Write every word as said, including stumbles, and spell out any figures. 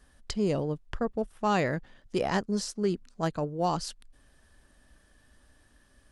tail of purple fire, the Atlas leaped like a wasp